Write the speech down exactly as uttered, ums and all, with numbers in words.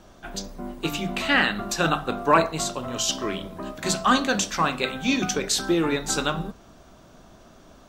If you can, turn up the brightness on your screen, because I'm going to try and get you to experience an amazing